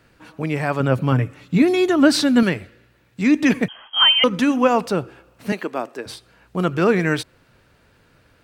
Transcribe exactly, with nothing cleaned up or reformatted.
when you have enough money. You need to listen to me. You do, do well to think about this. When a billionaire's